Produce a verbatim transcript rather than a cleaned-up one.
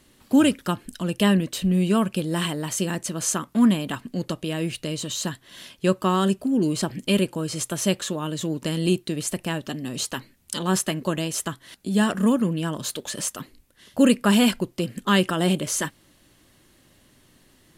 Kurikka oli käynyt New Yorkin lähellä sijaitsevassa Oneida-utopia-yhteisössä, joka oli kuuluisa erikoisista seksuaalisuuteen liittyvistä käytännöistä, lastenkodeista ja rodun jalostuksesta. Kurikka hehkutti Aika-lehdessä: